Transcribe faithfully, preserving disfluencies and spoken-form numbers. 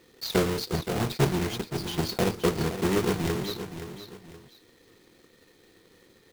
serves as volunteer leadership positions at a for a period of years.